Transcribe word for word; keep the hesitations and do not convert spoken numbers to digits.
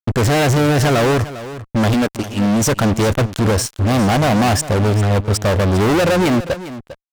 empezar a hacer esa labor, imagínate, en esa cantidad de facturas, no, nada más, tal vez no había costado. Cuando yo vi la herramienta,